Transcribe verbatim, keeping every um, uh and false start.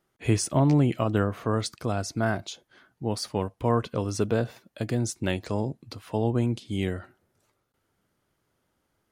His only other first-class match was for Port Elizabeth against Natal the following year.